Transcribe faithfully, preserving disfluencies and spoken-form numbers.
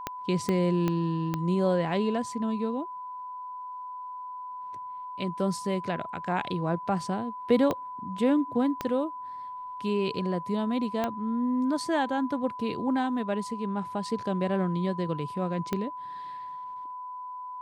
que es el nido de águilas, si no me equivoco. Entonces, claro, acá igual pasa, pero yo encuentro que en Latinoamérica mm, no se da tanto porque una, me parece que es más fácil cambiar a los niños de colegio acá en Chile.